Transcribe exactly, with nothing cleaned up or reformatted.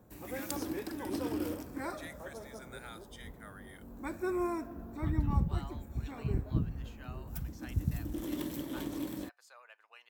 Jake Christie's in the house. Jake, how are you? Well, I'm loving this show. I'm excited that we did this episode. I've been waiting